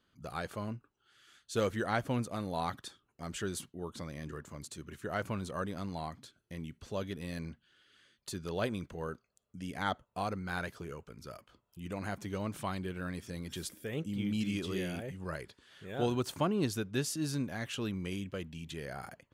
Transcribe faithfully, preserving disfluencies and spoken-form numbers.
the iPhone. So if your iPhone's unlocked, I'm sure this works on the Android phones too, but if your iPhone is already unlocked and you plug it in to the Lightning port, the app automatically opens up. You don't have to go and find it or anything. It just Thank immediately, you, D J I. Right. Yeah. Well, what's funny is that this isn't actually made by D J I.